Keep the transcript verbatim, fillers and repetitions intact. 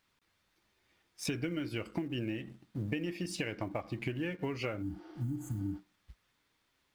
Ces deux mesures combinées bénéficieraient en particulier aux jeunes, il nous semble.